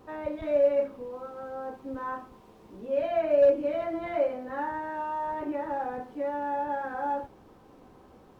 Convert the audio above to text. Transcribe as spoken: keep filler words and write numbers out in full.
Ехотна егенена час.